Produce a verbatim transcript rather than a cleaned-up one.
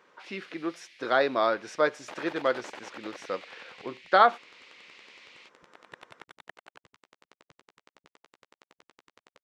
aktiv genutzt dreimal. Das war jetzt das dritte Mal, dass ich das genutzt habe. Und da